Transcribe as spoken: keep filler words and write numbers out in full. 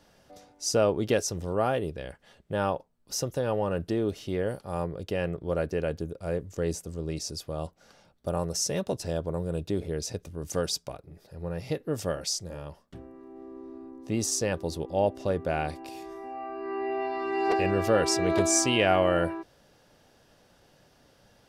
So we get some variety there. Now, something I want to do here, um, again, what I did, I did, I raised the release as well. But on the sample tab, what I'm going to do here is hit the reverse button. And when I hit reverse now, these samples will all play back in reverse. And we can see our